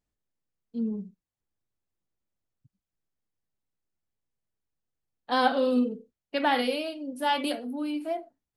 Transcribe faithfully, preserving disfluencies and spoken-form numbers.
Ừ. À, ừ, cái bài đấy giai điệu vui phết.